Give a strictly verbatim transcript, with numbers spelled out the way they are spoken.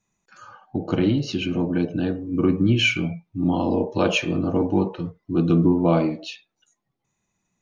Українці ж роблять найбруднішу, малооплачувану роботу – видобувають